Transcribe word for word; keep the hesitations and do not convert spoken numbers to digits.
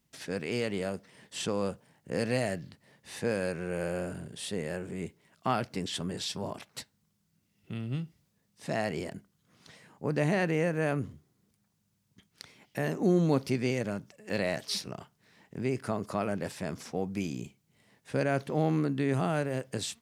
För är jag så rädd för, uh, ser vi, allting som är svart. Mm. Färgen. Och det här är uh, en omotiverad rädsla. Vi kan kalla det för en fobi. För att om du har ett